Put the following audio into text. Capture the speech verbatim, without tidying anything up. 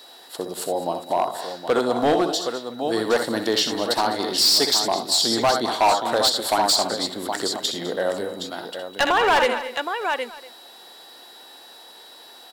for the four-month mark. But at the moment, the recommendation from Atagi is six months, so you might be hard-pressed to find somebody who would give it to you earlier than that. Am I right in... Am I right in...